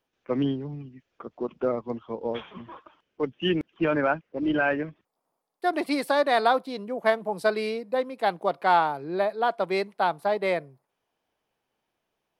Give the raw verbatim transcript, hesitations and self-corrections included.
ก็มีอยู่ก็กดด่าคนเขาออกคนจีนเที่ยวนี่วะก็มีหลายอยู่เจ้าหน้าที่ชายแดนลาวจีนอยู่แขวงพงศลีได้มีการกวดกาและลาดตระเวนตามชายแดน